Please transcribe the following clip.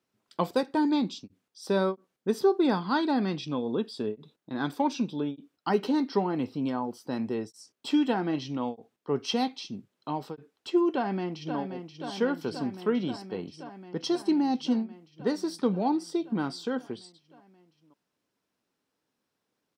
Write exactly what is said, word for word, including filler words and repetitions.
of that dimension. So this will be a high-dimensional ellipsoid, and unfortunately, I can't draw anything else than this two-dimensional projection of a two-dimensional surface in three D space. But just imagine, this is the one sigma surface